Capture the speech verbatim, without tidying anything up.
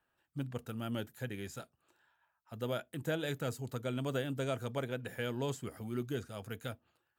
mid bartilmaameed ka dhigaysa haddaba inta la eegtaa suurtagalnimada in dagaalka bariga dhexe loo soo xawilo geeska Afrika